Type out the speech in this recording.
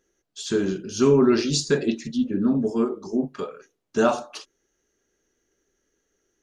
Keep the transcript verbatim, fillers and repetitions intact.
Ce zoologiste étudie de nombreux groupes d'arthropodes.